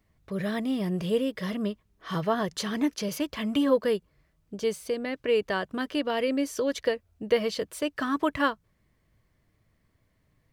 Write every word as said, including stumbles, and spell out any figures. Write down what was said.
पुराने अंधेरे घर में हवा अचानक जैसे ठंडी हो गई, जिससे मैं प्रेतात्मा के बारे में सोचकर दहशत से काँप उठा।